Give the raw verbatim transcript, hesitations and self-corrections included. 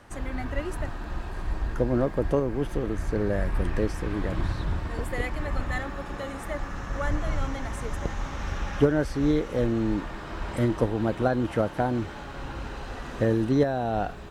¿Hacerle una entrevista? Como no, con todo gusto se le contesto, digamos. Me gustaría que me contara un poquito de usted. ¿Cuándo y dónde nació usted? Yo nací en, en Cojumatlán, Michoacán, el día